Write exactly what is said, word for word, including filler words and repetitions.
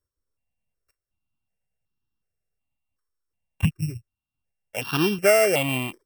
الخميس ده يعني